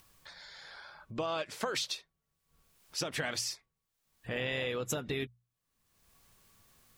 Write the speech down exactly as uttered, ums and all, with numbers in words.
But first, what's up, Travis? Hey, what's up, dude?